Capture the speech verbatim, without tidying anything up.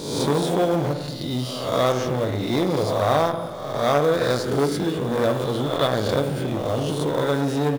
Schlussfolgerung hatte ich gerade schon mal gegeben, das war gerade erst kürzlich und wir haben versucht, da ein Treffen für die Branche zu organisieren.